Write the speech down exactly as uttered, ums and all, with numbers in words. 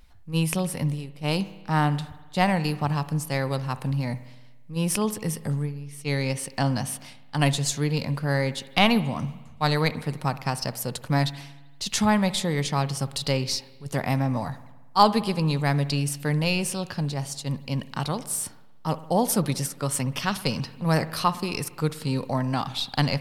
measles in the U K, and generally what happens there will happen here. Measles is a really serious illness, and I just really encourage anyone, while you're waiting for the podcast episode to come out, to try and make sure your child is up to date with their M M R. I'll be giving you remedies for nasal congestion in adults. I'll also be discussing caffeine and whether coffee is good for you or not, and if